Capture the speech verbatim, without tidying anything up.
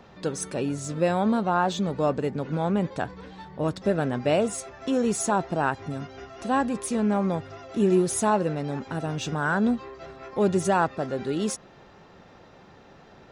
iz veoma važnog obrednog momenta, otpevana bez ili sa pratnjom, tradicionalno ili u savremenom aranžmanu, od zapada do istoka,